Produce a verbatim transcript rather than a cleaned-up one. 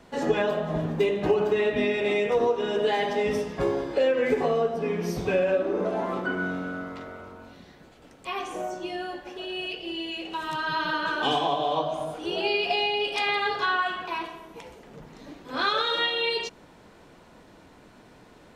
As well, then put them in in order that is very hard to spell. S U P E R C A L I F I